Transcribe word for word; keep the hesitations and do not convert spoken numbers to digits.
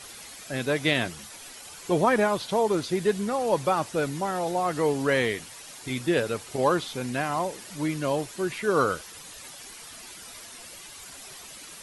and again. The White House told us he didn't know about the Mar-a-Lago raid. He did, of course, and now we know for sure.